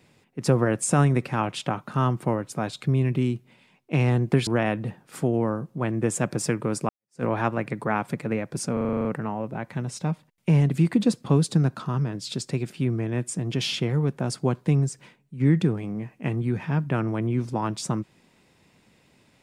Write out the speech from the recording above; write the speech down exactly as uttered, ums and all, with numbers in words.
It's over at sellingthecouch.com forward slash community. And there's red for when this episode goes live. So it'll have like a graphic of the episode and all of that kind of stuff. And if you could just post in the comments, just take a few minutes and just share with us what things you're doing and you have done when you've launched something.